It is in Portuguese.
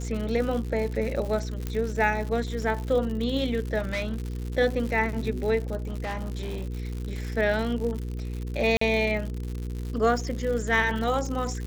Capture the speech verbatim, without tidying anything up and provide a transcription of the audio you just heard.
Sim, lemon pepper eu gosto muito de usar. Eu gosto de usar tomilho também, tanto em carne de boi quanto em carne de, de frango. É, gosto de usar noz moscada